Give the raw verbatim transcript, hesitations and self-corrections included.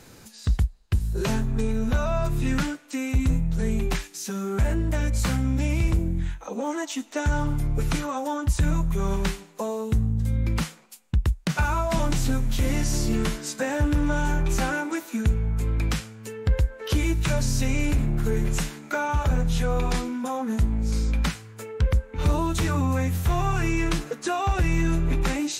Let me love you deeply, surrender to me. I won't let you down, with you I want to grow old. I want to kiss you, spend my time with you, keep your secrets, guard your moments, hold you, wait for you, adore you, be patient.